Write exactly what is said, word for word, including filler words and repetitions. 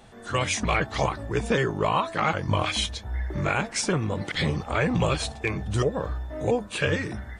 Crush my cock with a rock I must. Maximum pain I must endure. Okay.